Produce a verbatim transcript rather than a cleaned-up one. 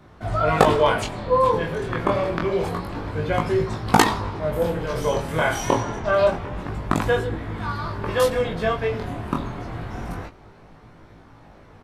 I don't know why. If, if I don't do the jumping, my ball will just go flat. Uh, doesn't, you don't do any jumping.